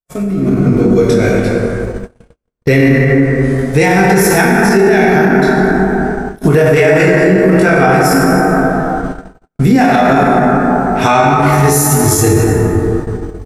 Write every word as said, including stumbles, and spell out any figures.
von niemandem beurteilt. Denn wer hat des Herrn Sinn erkannt? Oder wer will ihn unterweisen? Wir aber haben Christi Sinn.